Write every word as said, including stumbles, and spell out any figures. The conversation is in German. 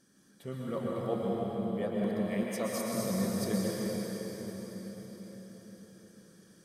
Tümmler und Robben werden durch den Einsatz dieser Netze